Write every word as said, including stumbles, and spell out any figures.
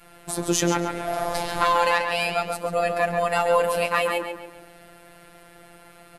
Constitucional. Ahora eh, vamos con Robert Carmona, Jorge Aiden.